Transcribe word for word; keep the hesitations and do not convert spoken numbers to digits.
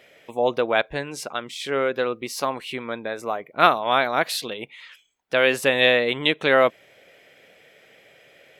of all the weapons, I'm sure there will be some human that's like, oh, well, actually, there is a, a nuclear